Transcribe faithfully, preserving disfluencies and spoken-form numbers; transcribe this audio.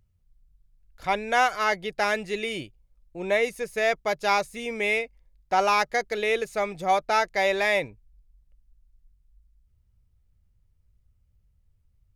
खन्ना आ गीताञ्जलि उन्नैस सय पचासीमे तलाकक लेल समझौता कयलनि।